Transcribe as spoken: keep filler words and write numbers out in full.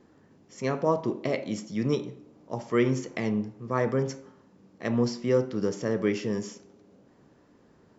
Singapore to add its unique offerings and vibrant atmosphere to the celebrations